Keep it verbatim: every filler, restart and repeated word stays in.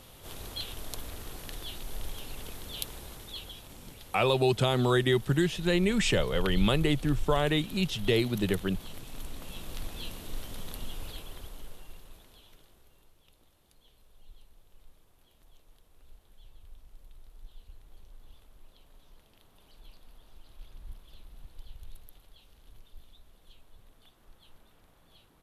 I Love Old Time Radio produces a new show every Monday through Friday, each day with a different